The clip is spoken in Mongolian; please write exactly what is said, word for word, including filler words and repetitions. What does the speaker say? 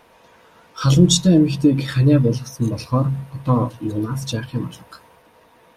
Халамжтай эмэгтэйг ханиа байлгасан болохоор одоо юунаас ч айх юм алга.